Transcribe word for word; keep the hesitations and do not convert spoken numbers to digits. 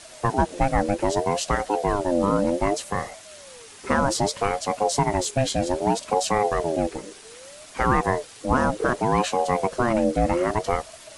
but look bigger because of their strength in northern and dense fur. Harris's cats are considered a species of least concern by the Yukon. However, wild populations are declining due to habitat